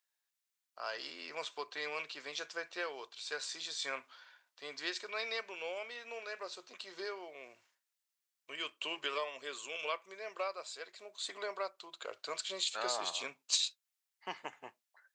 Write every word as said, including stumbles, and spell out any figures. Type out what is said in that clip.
Aí, vamos supor, tem um ano que vem já vai ter outro. Você assiste esse ano. Tem vezes que eu nem lembro o nome e não lembro. Eu tenho que ver um, no YouTube lá um resumo lá pra me lembrar da série, que eu não consigo lembrar tudo, cara. Tanto que a gente fica ah. assistindo.